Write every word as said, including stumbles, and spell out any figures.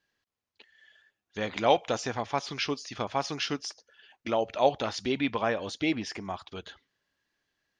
Wer glaubt, dass der Verfassungsschutz die Verfassung schützt, glaubt auch, dass Babybrei aus Babys gemacht wird.